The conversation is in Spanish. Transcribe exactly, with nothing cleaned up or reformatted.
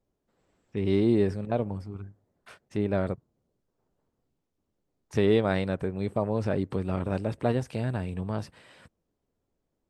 Sí, es una hermosura. Sí, la verdad. Sí, imagínate, es muy famosa y pues la verdad las playas quedan ahí nomás.